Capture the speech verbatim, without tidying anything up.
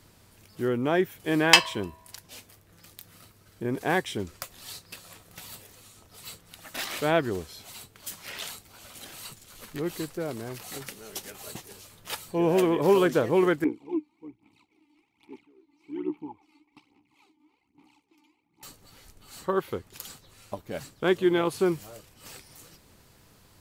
You're a knife in action. In action. Fabulous. Look at that, man. Hold it, hold it, hold it like that. Hold it right there. Beautiful. Perfect. Okay. Thank you, Nelson.